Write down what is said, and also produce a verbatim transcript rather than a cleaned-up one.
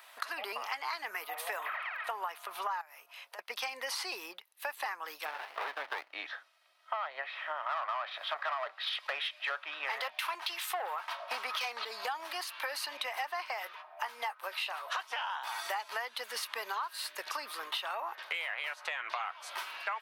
including an animated film, The Life of Larry, that became the seed for Family Guy. What do you think they eat? Oh, yes, uh, I don't know, some kind of like space jerky. Or... And at twenty-four, he became the youngest person to ever head a network show. Hotcha! That led to the spin-offs, The Cleveland Show. Here, here's ten bucks. Don't